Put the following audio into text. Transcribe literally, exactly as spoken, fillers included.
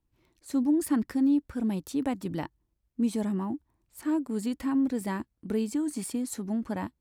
सुबुं सानखोनि फोरमायथि बादिब्ला, मिज'रामआव सा गुजिथाम रोजा ब्रैजौ जिसे सुबुंफोरा